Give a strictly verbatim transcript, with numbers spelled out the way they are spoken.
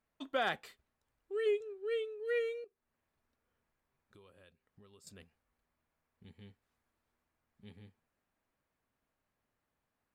Look back. Ring, ring, ring. Go ahead. We're listening. Mm-hmm. Mm-hmm.